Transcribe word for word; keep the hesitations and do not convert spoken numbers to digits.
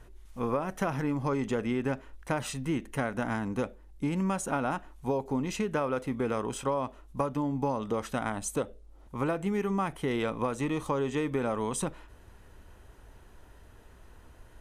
و تحریم‌های جدید تشدید کرده اند. این مسئله واکنش دولت بلاروس را به دنبال داشته است. ولادیمیر مکی، وزیر خارجه بلاروس،